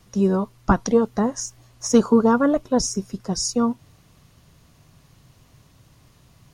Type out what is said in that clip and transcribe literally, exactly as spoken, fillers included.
partido Patriotas se jugaba la clasificación.